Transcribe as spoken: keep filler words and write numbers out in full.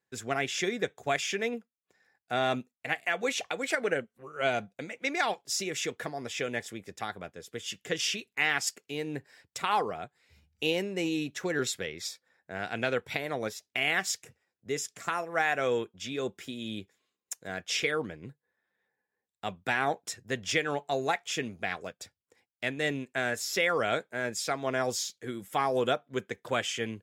is when I show you the questioning, um, and I, I wish I wish I would have, uh, maybe I'll see if she'll come on the show next week to talk about this, but she, because she asked in Tara, in the Twitter space, uh, another panelist asked this Colorado G O P uh, chairman about the general election ballot. And then uh, Sarah, uh, someone else who followed up with the question,